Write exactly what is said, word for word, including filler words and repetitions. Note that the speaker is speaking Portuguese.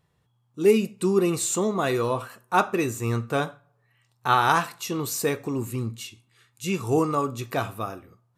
Leitura em Som Maior apresenta A Arte no Século vinte, de Ronald de Carvalho.